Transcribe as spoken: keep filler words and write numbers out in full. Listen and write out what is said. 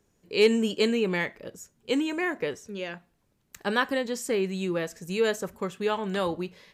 in the in the Americas. In the Americas. Yeah. I'm not going to just say the U S because the U S, of course, we all know we